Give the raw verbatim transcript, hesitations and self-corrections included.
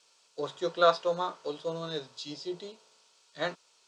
osteoclastoma, also known as G C T, and